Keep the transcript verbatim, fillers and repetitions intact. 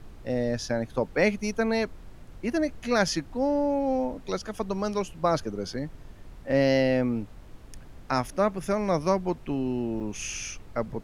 ε, σε ανοιχτό παίχτη. Ήτανε, ήτανε κλασικό, κλασικά fundamentals του μπάσκετ, ρε, εσύ. Ε, αυτά που θέλω να δω από τους, από